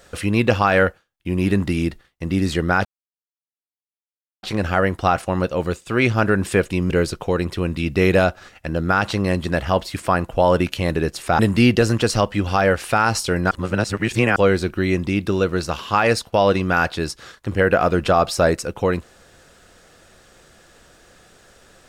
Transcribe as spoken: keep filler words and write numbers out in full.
If you need to hire, you need Indeed. Indeed is your matching and hiring platform with over three hundred fifty meters according to Indeed data, and a matching engine that helps you find quality candidates fast. And Indeed doesn't just help you hire faster. Not employers agree Indeed delivers the highest quality matches compared to other job sites according